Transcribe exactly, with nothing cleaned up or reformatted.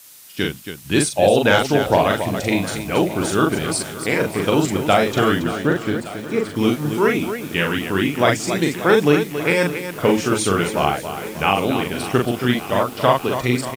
This all-natural product contains no preservatives, and for those with dietary restrictions, it's gluten-free, dairy-free, glycemic-friendly, and kosher certified. Not only does Triple Treat Dark Chocolate taste